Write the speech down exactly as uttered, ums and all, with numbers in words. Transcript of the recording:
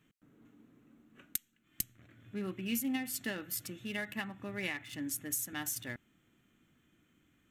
We will be using our stoves to heat our chemical reactions this semester.